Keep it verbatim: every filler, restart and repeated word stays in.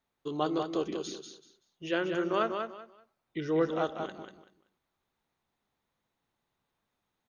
los más notorios, Jean Renoir y Robert Altman.